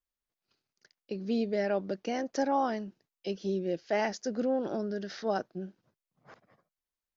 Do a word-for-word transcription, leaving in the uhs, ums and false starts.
Ik wie wer op bekend terrein, ik hie wer fêste grûn ûnder de fuotten.